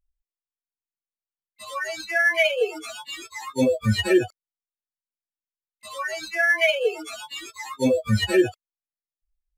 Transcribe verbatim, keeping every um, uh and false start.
What is your name? What is your name?